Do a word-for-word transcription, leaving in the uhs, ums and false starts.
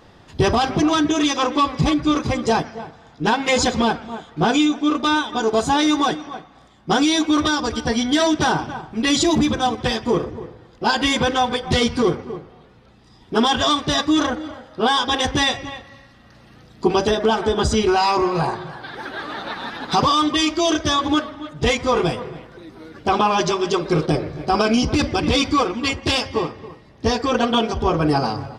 Depan penuan duri agar kom kenkur kenjai. Nang ne syakmat. Mangi kurba baru basayu moy. Mangi kurba baru kita ginyau ta. Mdei syupi benong tekur. Ladi benong bedeikur. Namar doong tekur. La banyak te. Kumate belang te masih laur lah. Habang deikur te kumut deikur baik. Tambah lajong-lajong kerteng. Tambah ngitip ba deikur. Mdei tekur. Tekur dang don kapor banyala.